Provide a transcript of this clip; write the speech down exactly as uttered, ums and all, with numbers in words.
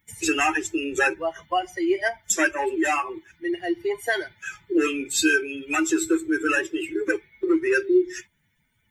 Diese Nachrichten seit zweitausend Jahren. Und ähm, manches dürfen wir vielleicht nicht über, überbewerten.